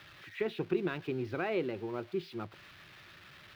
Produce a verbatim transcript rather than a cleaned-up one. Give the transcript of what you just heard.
successo prima anche in Israele con un'altissima